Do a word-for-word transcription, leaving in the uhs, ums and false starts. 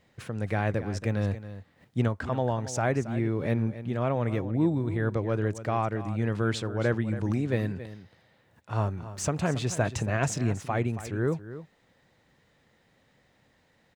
from the guy that was going to, you know, come alongside of you. And, you know, I don't want to get woo-woo here, but whether it's God or the universe or whatever you believe in, um, sometimes just that tenacity and fighting through